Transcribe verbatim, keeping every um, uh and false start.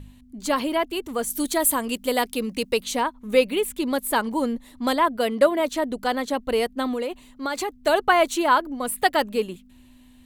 जाहिरातीत वस्तूच्या सांगितलेल्या किंमतीपेक्षा वेगळीच किंमत सांगून मला गंडवण्याच्या दुकानाच्या प्रयत्नामुळे माझ्या तळपायाची आग मस्तकात गेली.